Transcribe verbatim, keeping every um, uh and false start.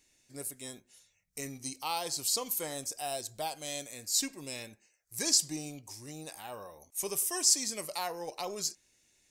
significant in the eyes of some fans as Batman and Superman, this being Green Arrow. For the first season of Arrow, I was